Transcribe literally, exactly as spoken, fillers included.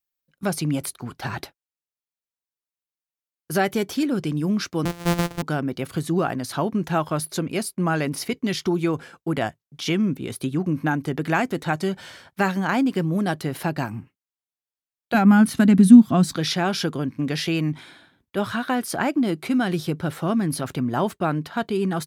was ihm jetzt gut tat. Seit der Thilo den Jungspund mit der Frisur eines Haubentauchers zum ersten Mal ins Fitnessstudio oder Gym, wie es die Jugend nannte, begleitet hatte, waren einige Monate vergangen. Damals war der Besuch aus Recherchegründen geschehen, doch Haralds eigene kümmerliche Performance auf dem Laufband hatte ihn aus